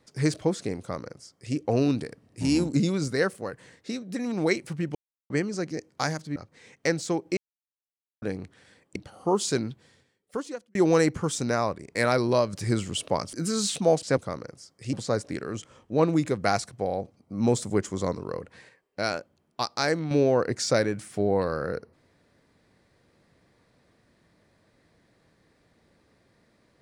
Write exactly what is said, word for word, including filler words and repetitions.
His post-game comments, he owned it. He mm-hmm. he was there for it. He didn't even wait for people to him. He's like, I have to be. And so a person, first you have to be a one A personality. And I loved his response. This is small step comments. He emphasized theaters. One week of basketball, most of which was on the road. Uh, I, I'm more excited for...